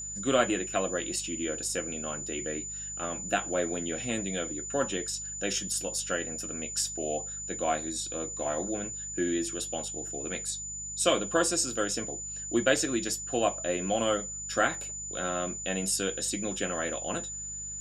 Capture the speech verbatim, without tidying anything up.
Good idea to calibrate your studio to seventy-nine D B. Um, that way when you're handing over your projects, they should slot straight into the mix for the guy who's a guy or woman who is responsible for the mix. So the process is very simple. We basically just pull up a mono track um, and insert a signal generator on it.